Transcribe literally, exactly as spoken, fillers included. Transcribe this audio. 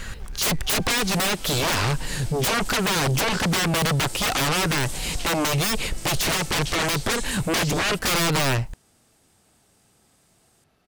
चिपचिपा जिना किया जुल्कदा जुल्कदा मेरी बक्की आवाज़ है ते मेरी पिछड़ा पर पाने पर मजबूर करा है।